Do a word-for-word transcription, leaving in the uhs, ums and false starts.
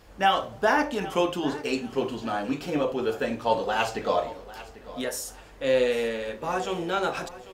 Now, back in Pro Tools eight and Pro Tools nine, we came up with a thing called Elastic Audio. Yes. えー、バージョンなな、はち